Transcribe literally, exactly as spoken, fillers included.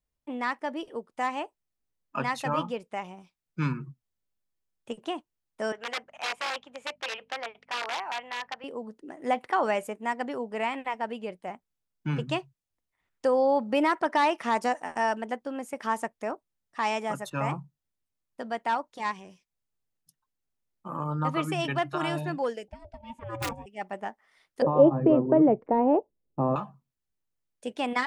ना कभी उगता है ना अच्छा। कभी गिरता है। हम्म ठीक है, तो मतलब ऐसा है कि जैसे पेड़ पर लटका हुआ है और ना कभी उग लटका हुआ है सिर्फ, ना कभी उग रहा है ना कभी गिरता है। ठीक हम्म है, तो बिना पकाए खा जा अ, मतलब तुम इसे खा सकते हो, खाया जा अच्छा। सकता है। तो बताओ क्या है। अ, ना मैं फिर कभी से एक बार गिरता पूरे है। उसमें बोल देती हूँ, तुम्हें समझ आ जाए क्या पता। तो हाँ एक हाँ, एक बार पेड़ पर बोलो। लटका है, हाँ। ठीक है, ना